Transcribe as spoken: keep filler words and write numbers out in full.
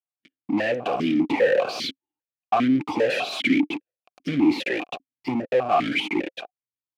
Magdalene Terrace, on Cliff Street, Dean Street, in Elm Street.